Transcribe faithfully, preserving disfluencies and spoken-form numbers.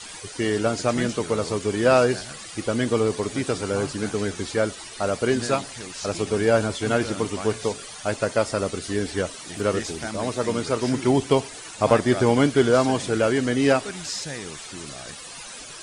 este lanzamiento con las autoridades y también con los deportistas, el agradecimiento muy especial a la prensa, a las autoridades nacionales y por supuesto a esta casa, a la Presidencia de la República. Vamos a comenzar con mucho gusto a partir de este momento y le damos la bienvenida